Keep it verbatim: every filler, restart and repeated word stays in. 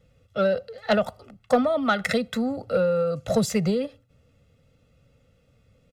Euh, alors, comment malgré tout euh, procéder